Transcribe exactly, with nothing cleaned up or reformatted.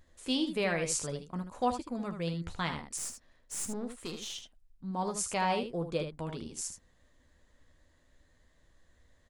Feed variously on aquatic or marine plants, small fish, molluscae or dead bodies.